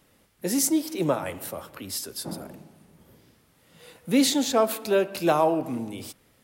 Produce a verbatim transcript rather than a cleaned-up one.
Es ist nicht immer einfach, Priester zu sein. Wissenschaftler glauben nicht,